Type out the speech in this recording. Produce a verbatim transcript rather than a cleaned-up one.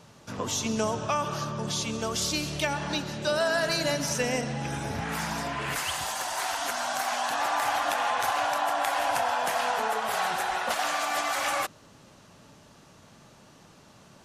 Oh, she know, oh, oh, she know she got me thirty dancing.